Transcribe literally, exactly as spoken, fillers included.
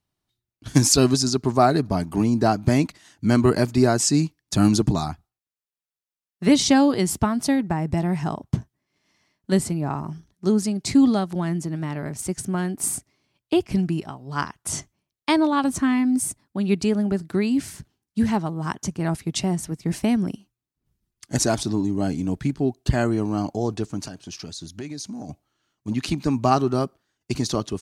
Services are provided by Green Dot Bank, member F D I C. Terms apply. This show is sponsored by BetterHelp. Listen, y'all, losing two loved ones in a matter of six months, it can be a lot. And a lot of times when you're dealing with grief, you have a lot to get off your chest with your family. That's absolutely right. You know, people carry around all different types of stresses, big and small. When you keep them bottled up, it can start to